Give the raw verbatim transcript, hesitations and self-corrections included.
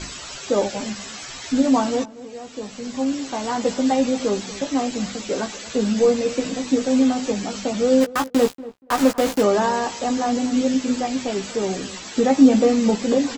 Kiểu như mọi người thì là kiểu cũng không phải làm việc trên đây thì kiểu suốt ngày cũng sẽ kiểu là cũng ngồi máy tính các thứ thôi, nhưng mà kiểu nó sẽ hơi áp lực áp lực cái kiểu là em là nhân viên kinh doanh phải kiểu chịu trách nhiệm về một cái bên